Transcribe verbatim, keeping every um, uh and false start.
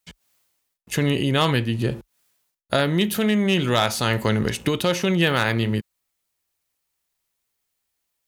چون اینامه دیگه. میتونی نیل رو اساین کنی بهش. دوتاشون یه معنی میده.